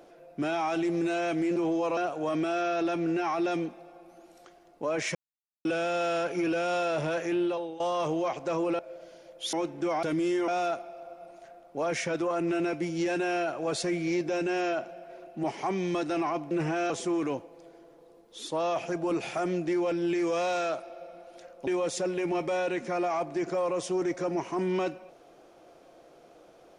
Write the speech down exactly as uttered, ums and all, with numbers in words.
ما علمنا منه وما لم نعلم، وأشهد أن لا إله إلا الله وحده لا يسمع الدعاء سميعا، وأشهد أن نبينا وسيدنا محمدًا عبده ورسوله صاحب الحمد واللواء، وسلم وبارك على عبدك ورسولك محمد